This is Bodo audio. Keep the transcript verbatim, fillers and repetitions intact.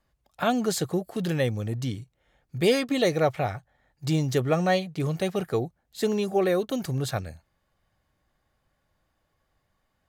आं गोसोखौ खुद्रिनाय मोनो दि बे बिलाइग्राफ्रा दिन जोबलांनाय दिहुनथायफोरखौ जोंनि गलायाव दोनथुमनो सानो।